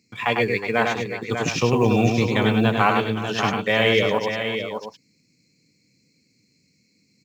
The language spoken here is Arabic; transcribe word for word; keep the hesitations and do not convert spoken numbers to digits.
حاجة زي كده عشان أفيده في الشغل، وممكن كمان إن أنا أتعلم الposition بتاعي أروح